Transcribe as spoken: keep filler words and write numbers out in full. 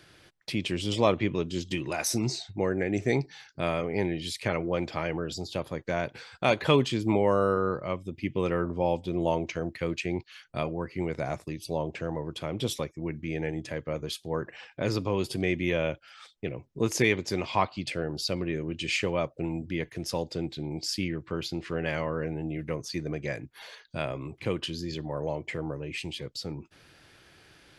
teachers. There's a lot of people that just do lessons more than anything, uh, and it's just kind of one-timers and stuff like that. Uh, coach is more of the people that are involved in long-term coaching, uh, working with athletes long-term over time, just like it would be in any type of other sport, as opposed to maybe a, you know, let's say if it's in hockey terms, somebody that would just show up and be a consultant and see your person for an hour and then you don't see them again. Um, coaches, these are more long-term relationships, and